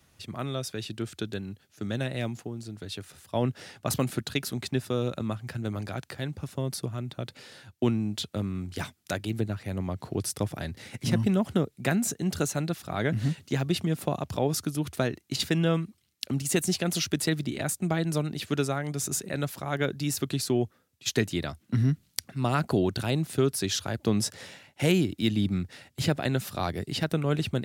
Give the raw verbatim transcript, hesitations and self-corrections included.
welchem Anlass, welche Düfte denn für Männer eher empfohlen sind, welche für Frauen, was man für Tricks und Kniffe äh, machen kann, wenn man gerade kein Parfum zur Hand hat. Und ähm, ja, da gehen wir nachher nochmal kurz drauf ein. Ich ja. habe hier noch eine ganz interessante Frage, mhm. die habe ich mir vorab rausgesucht, weil ich finde, die ist jetzt nicht ganz so speziell wie die ersten beiden, sondern ich würde sagen, das ist eher eine Frage, die ist wirklich so, die stellt jeder. Mhm. Marco dreiundvierzig schreibt uns: Hey ihr Lieben, ich habe eine Frage. Ich hatte neulich mein